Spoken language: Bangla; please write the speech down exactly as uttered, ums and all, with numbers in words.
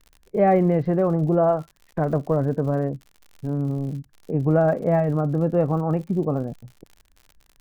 এআই নিয়ে এসে অনেকগুলা স্টার্ট আপ করা যেতে পারে। এগুলা এআই এর মাধ্যমে তো এখন অনেক কিছু করা যায়।